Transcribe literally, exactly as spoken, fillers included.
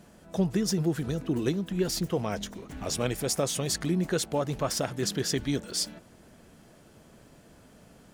Com desenvolvimento lento e assintomático, as manifestações clínicas podem passar despercebidas.